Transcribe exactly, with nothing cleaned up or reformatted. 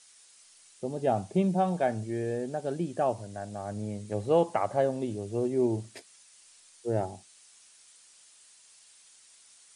怎么讲？乒乓感觉那个力道很难拿捏，有时候打太用力，有时候又，对啊，